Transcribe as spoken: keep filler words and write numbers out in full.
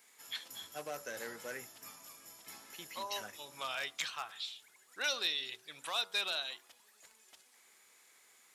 How about that, everybody? Pee pee time. Oh my gosh. Really? In broad daylight.